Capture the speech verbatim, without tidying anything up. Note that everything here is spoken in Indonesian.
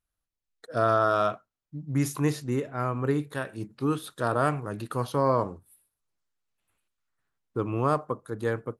Eee, bisnis di Amerika itu sekarang lagi kosong. Semua pekerjaan-pek